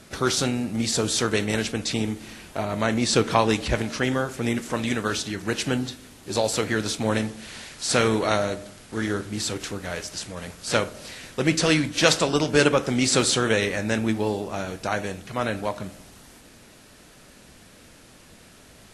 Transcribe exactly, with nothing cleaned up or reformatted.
person Miso survey management team. Uh, my Miso colleague Kevin Creamer from the, from the University of Richmond is also here this morning. So uh, we're your Miso tour guides this morning. So let me tell you just a little bit about the Miso survey, and then we will uh, dive in. Come on in, welcome.